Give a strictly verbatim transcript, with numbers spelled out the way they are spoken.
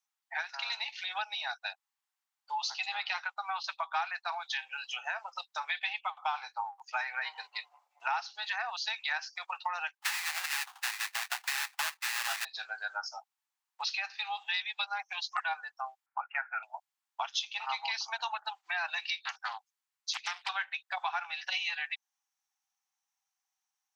Health के लिए नहीं, फ्लेवर नहीं आता है। तो उसके लिए मैं क्या करता हूँ, मैं उसे पका लेता हूँ जनरल जो है, मतलब तवे पे ही पका लेता हूँ फ्राई व्राई करके। लास्ट में जो है उसे गैस के ऊपर थोड़ा रख के जो है फ्लेवर आ जाए जला जला सा। उसके बाद फिर वो ग्रेवी बना के उसमें डाल लेता हूँ, और क्या करूँगा। और चिकन के केस में तो मतलब मैं अलग ही करता हूँ, चिकन तो मैं टिक्का बाहर मिलता ही है रेडी।